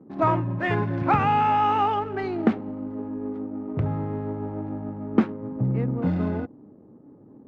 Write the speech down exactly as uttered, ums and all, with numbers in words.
Something told me it was over.